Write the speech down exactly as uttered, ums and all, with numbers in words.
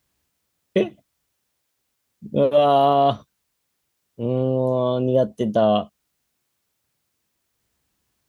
え、うわー、うーん、苦手だ。